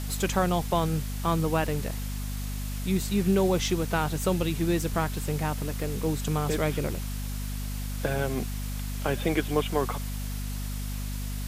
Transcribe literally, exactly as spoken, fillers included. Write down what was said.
to turn up on, on the wedding day. You, you've no issue with that as somebody who is a practicing Catholic and goes to Mass it's, regularly? Um, I think it's much more...